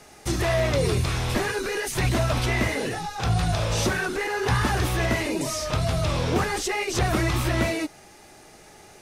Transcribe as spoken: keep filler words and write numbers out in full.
Today, could've been a stick-up kid. Should've been a lot of things. Wanna change everything.